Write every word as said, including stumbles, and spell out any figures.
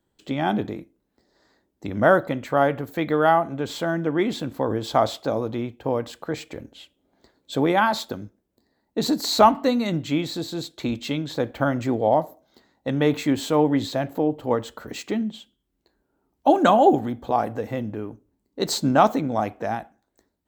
Christianity. The American tried to figure out and discern the reason for his hostility towards Christians. So he asked him, "Is it something in Jesus' teachings that turns you off and makes you so resentful towards Christians?" "Oh no," replied the Hindu. "It's nothing like that.